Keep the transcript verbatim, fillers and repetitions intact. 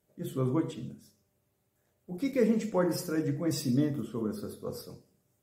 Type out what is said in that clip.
e suas rotinas. O que que a gente pode extrair de conhecimento sobre essa situação?